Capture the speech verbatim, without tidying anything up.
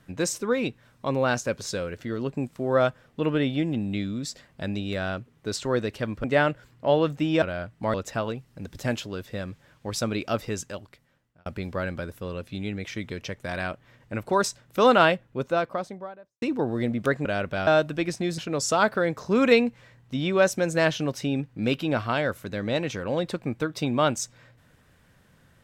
This three on the last episode. If you're looking for a little bit of Union news and the uh, the story that Kevin put down, all of the uh, Mario Locatelli and the potential of him or somebody of his ilk uh, being brought in by the Philadelphia Union, make sure you go check that out. And of course, Phil and I with uh, Crossing Broad F C, where we're going to be breaking out about uh, the biggest news in national soccer, including the U S men's national team making a hire for their manager. It only took them thirteen months.